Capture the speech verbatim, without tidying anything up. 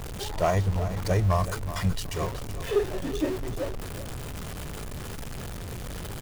Diagonal Daymark paint job.